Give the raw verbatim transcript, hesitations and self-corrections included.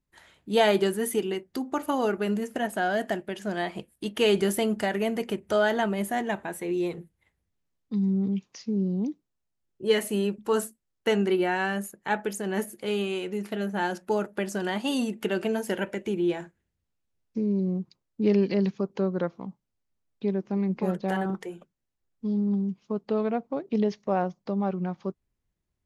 y a ellos decirle, tú por favor ven disfrazado de tal personaje y que ellos se encarguen de que toda la mesa la pase bien. Mm, sí. Y así pues tendrías a personas eh, disfrazadas por personaje y creo que no se repetiría. Sí. Y el, el fotógrafo. Quiero también que haya Importante. un fotógrafo y les puedas tomar una foto